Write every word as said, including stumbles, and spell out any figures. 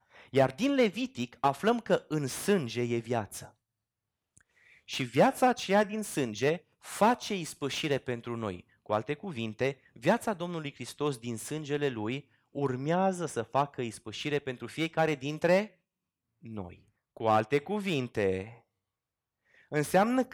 Iar din Levitic aflăm că în sânge e viață. Și viața aceea din sânge face ispășire pentru noi. Cu alte cuvinte, viața Domnului Hristos din sângele Lui urmează să facă ispășire pentru fiecare dintre noi. Cu alte cuvinte, înseamnă